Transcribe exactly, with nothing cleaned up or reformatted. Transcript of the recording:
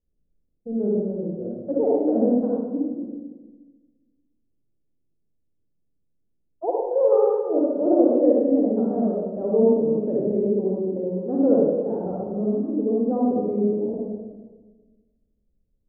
真的真的真的，而且日本会上，嗯，哦，是吗？我我有记得之前你好像有聊过什么水飞梭之类的，我那时候有吓到，我说啊，你不会知道水飞梭？